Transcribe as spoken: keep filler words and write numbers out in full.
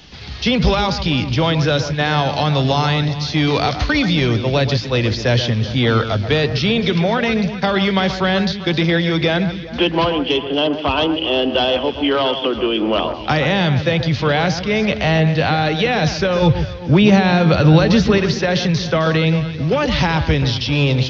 Gene Pawlowski joins us now on the line to uh, preview the legislative session here a bit. Gene, good morning. How are you, my friend? Good to hear you again. Good morning, Jason. I'm fine, and I hope you're also doing well. I am. Thank you for asking. And uh, yeah, so we have the legislative session starting. What happens, Gene,